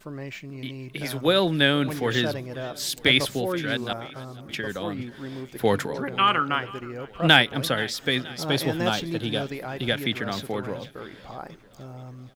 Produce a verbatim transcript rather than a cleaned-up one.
information you need. He's um, well known for his Space Wolf Dreadnought uh, featured um, on Forge World. Dreadnought or Knight? Video, Knight. I'm sorry, Space Space uh, Wolf Knight that he got he got featured on Forge World. Um,